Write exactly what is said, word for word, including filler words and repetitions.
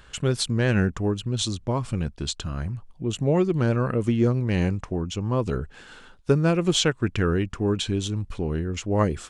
Smith's manner towards Missus Boffin at this time was more the manner of a young man towards a mother than that of a secretary towards his employer's wife.